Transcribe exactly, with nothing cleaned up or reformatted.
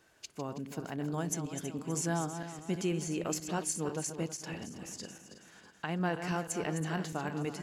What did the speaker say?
worden von einem neunzehnjährigen Cousin, mit dem sie aus Platznot das Bett teilen musste. Einmal karrt sie einen Handwagen mit